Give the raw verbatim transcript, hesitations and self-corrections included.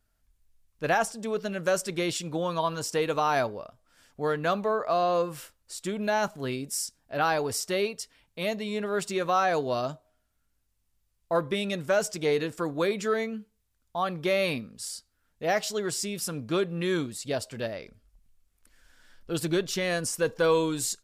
that has to do with an investigation going on in the state of Iowa, where a number of student athletes at Iowa State and the University of Iowa are being investigated for wagering on games. They actually received some good news yesterday. There's a good chance that those